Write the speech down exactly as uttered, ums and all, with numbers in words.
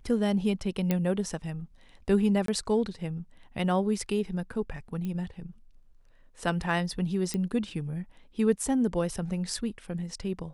Till then he had taken no notice of him, though he never scolded him, and always gave him a kopeck when he met him. Sometimes when he was in good humour, he would send the boy something sweet from his table.